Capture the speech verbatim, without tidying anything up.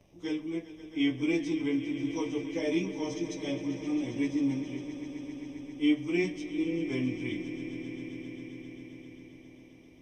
Calculate average inventory because of carrying cost is calculated on average inventory. Average inventory.